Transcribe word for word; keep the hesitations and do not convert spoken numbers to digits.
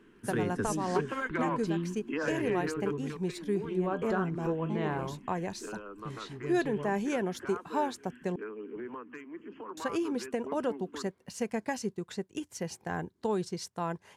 tämällä tavalla näkyväksi erilaisten ihmisryhmien elämää murrosajassa. Hyödyntää hienosti haastattelussa ihmisten odotukset sekä käsitykset itsestään, toisistaan